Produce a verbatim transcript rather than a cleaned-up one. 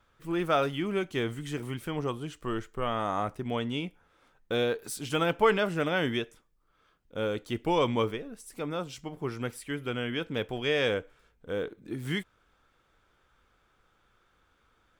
Play value, là, que vu que j'ai revu le film aujourd'hui, je peux, je peux en, en témoigner. Euh, je donnerais pas un neuf, je donnerais un huit. Euh, qui est pas euh, mauvais, c'est comme ça. Je sais pas pourquoi je m'excuse de donner un huit, mais pour vrai, euh, euh, vu